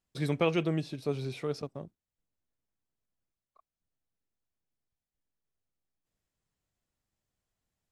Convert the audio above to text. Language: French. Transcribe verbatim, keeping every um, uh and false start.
Parce qu'ils ont perdu à domicile, ça, je suis sûr et certain.